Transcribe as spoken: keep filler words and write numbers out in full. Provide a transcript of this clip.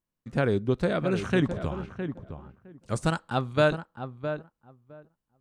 تره دو تای اولش خیلی کوتاه. داستان اول اول